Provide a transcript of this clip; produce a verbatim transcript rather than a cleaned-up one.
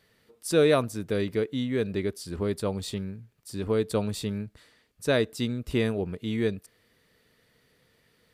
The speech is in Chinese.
这样子的一个医院的一个指挥中心，指挥中心在今天我们医院